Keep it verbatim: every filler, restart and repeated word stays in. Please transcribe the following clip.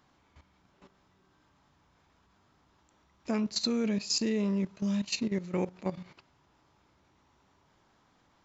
танцуй россия не плачь европа